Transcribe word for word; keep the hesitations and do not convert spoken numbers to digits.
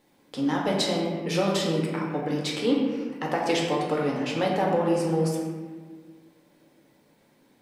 na pečeň, žlčník a obličky a taktiež podporuje náš metabolizmus,